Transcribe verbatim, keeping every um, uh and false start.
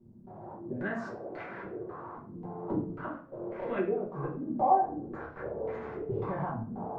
That's... Oh my god, is it in the car? Yeah.